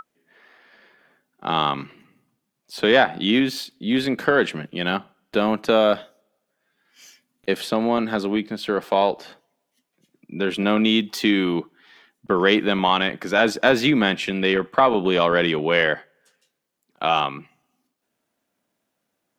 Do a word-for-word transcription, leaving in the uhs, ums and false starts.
Um, so yeah, use use encouragement. You know, don't. Uh, if someone has a weakness or a fault, there's no need to berate them on it, because as as you mentioned, they are probably already aware. Um,